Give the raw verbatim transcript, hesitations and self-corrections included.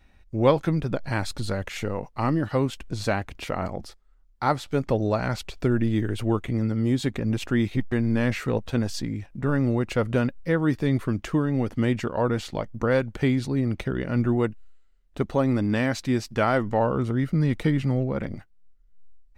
Welcome to the Ask Zach Show. I'm your host, Zach Childs. I've spent the last thirty years working in the music industry here in Nashville, Tennessee, during which I've done everything from touring with major artists like Brad Paisley and Carrie Underwood to playing the nastiest dive bars or even the occasional wedding.